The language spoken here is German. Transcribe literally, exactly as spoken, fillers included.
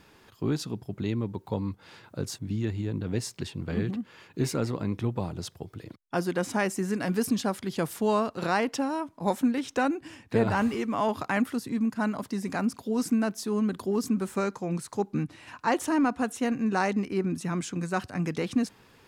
größere Probleme bekommen als wir hier in der westlichen Welt, mhm. ist also ein globales Problem. Also das heißt, Sie sind ein wissenschaftlicher Vorreiter, hoffentlich dann, der ja. dann eben auch Einfluss üben kann auf diese ganz großen Nationen mit großen Bevölkerungsgruppen. Alzheimer-Patienten leiden eben, Sie haben schon gesagt, an Gedächtnis.